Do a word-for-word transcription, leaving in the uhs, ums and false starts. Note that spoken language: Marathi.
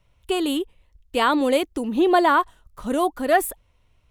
केली त्यामुळे तुम्ही मला खरोखरच